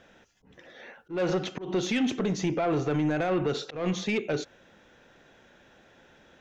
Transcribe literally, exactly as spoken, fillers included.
Les explotacions principals de mineral d'estronci es